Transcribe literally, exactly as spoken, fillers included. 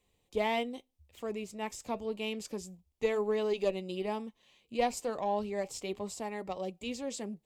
again for these next couple of games because they're really going to need them. Yes, they're all here at Staples Center, but, like, these are some